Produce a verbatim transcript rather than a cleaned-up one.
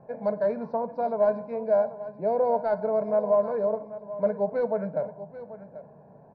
మనకు ఐదు సంవత్సరాల రాజకీయంగా ఎవరో ఒక అగ్రవర్ణాల వాళ్ళు ఎవరో మనకు ఉపయోగపడి ఉంటారు.